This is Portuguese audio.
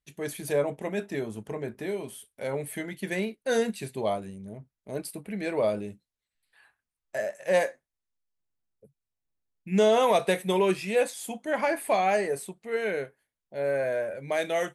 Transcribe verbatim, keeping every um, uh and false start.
Depois fizeram o Prometheus. O Prometheus é um filme que vem antes do Alien, né? Antes do primeiro Alien. É, é- não, a tecnologia é super hi-fi, é super é, Minority